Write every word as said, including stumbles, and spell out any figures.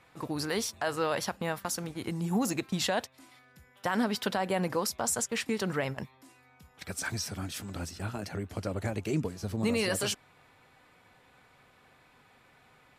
gruselig. Also ich habe mir fast in die Hose gepischert. Dann habe ich total gerne Ghostbusters gespielt und Rayman. Ich kann sagen, es ist doch noch nicht fünfunddreißig Jahre alt, Harry Potter, aber gerade der Gameboy ist ja fünfunddreißig Jahre alt. Nee, nee, das ist